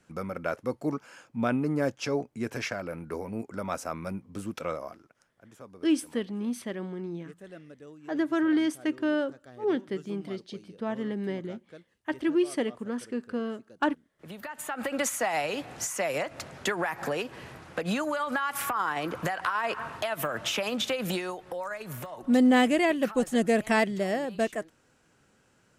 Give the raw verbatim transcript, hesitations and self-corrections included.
በመርዳት በኩል ማንኛቸው የተሻለ እንደሆኑ ለማሳመን ብዙ ጥረዋል። îi stârni să rămân ea. Adevărul este că multe dintre cititoarele mele ar trebui să recunoască că ar... If you've got something to say, say it directly, but you will not find that I ever changed a view or a vote. መናገር ያለበት ነገር ካለ በቀጥ